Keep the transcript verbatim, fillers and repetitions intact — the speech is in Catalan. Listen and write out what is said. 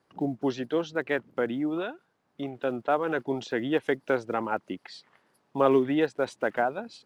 compositors d'aquest període intentaven aconseguir efectes dramàtics, melodies destacades